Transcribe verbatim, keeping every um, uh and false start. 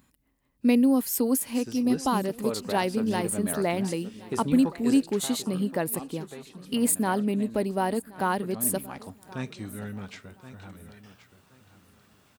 ਮੈਨੂੰ ਅਫ਼ਸੋਸ ਹੈ ਕਿ ਮੈਂ ਭਾਰਤ ਵਿੱਚ ਡਰਾਈਵਿੰਗ ਲਾਇਸੈਂਸ ਲੈਣ ਲਈ ਆਪਣੀ ਪੂਰੀ ਕੋਸ਼ਿਸ਼ ਨਹੀਂ ਕਰ ਸਕਿਆ। ਇਸ ਨਾਲ ਮੈਨੂੰ ਪਰਿਵਾਰਕ ਕਾਰ ਵਿੱਚ ਸਫ਼ਰ